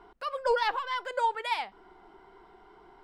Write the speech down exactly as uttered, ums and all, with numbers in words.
ก็มึงดูแลพ่อแม่ก็ดูไปดิ